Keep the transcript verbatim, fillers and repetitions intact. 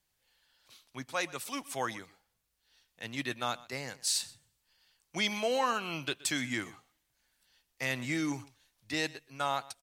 We played the flute for you, and you did not dance. We mourned to you, and you did not